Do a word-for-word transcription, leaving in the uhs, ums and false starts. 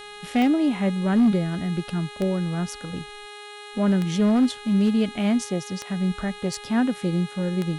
The family had run down and become poor and rascally, one of Jean's immediate ancestors having practiced counterfeiting for a living.